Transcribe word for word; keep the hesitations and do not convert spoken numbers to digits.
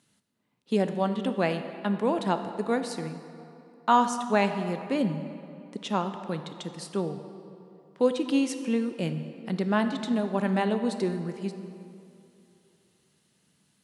He had wandered away and brought up at the grocery. Asked where he had been, the child pointed to the store. Portuguese flew in and demanded to know what Amela was doing with his